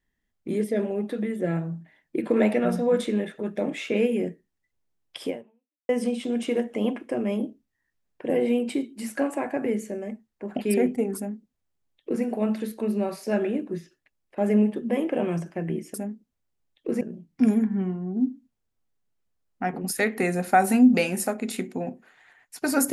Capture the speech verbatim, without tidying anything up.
Isso é muito bizarro. E como é que a nossa Uhum. rotina ficou tão cheia que a gente não tira tempo também pra gente descansar a cabeça, né? Com Porque certeza. os encontros com os nossos amigos fazem muito bem pra nossa cabeça. Os... Uhum. Ai, com certeza, fazem bem, só que, tipo, as pessoas